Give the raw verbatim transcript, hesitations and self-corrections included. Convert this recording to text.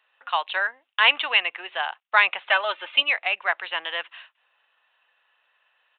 Culture. I'm Joanna Guza. Brian Costello is the Senior Egg Representative